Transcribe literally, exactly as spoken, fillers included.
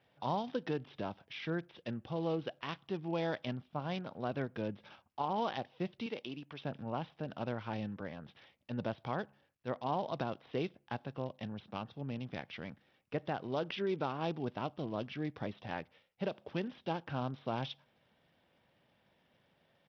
All the good stuff, shirts and polos, activewear, and fine leather goods, all at fifty to eighty percent less than other high-end brands. And the best part? They're all about safe, ethical, and responsible manufacturing. Get that luxury vibe without the luxury price tag. Hit up quince dot com slash